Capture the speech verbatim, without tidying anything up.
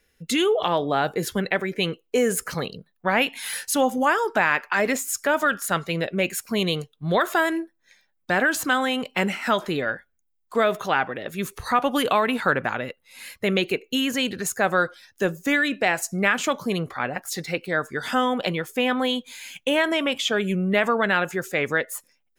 do all love is when everything is clean, right? So a while back, I discovered something that makes cleaning more fun, better smelling, and healthier. Grove Collaborative. You've probably already heard about it. They make it easy to discover the very best natural cleaning products to take care of your home and your family, and they make sure you never run out of your favorites.